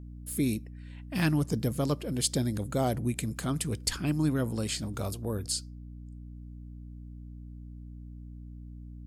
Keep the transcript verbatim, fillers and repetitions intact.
feet, and with a developed understanding of God, we can come to a timely revelation of God's words.